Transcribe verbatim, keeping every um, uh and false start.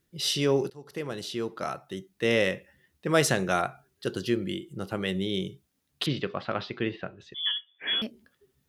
しよう、トークテーマにしようかって言って、で、舞さんがちょっと準備のために記事とか探してくれてたんですよ。